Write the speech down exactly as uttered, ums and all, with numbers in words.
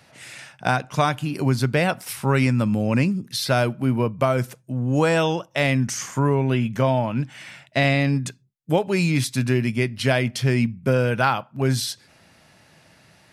Uh, Clarkie, it was about three in the morning, so we were both well and truly gone. And what we used to do to get J T bird up was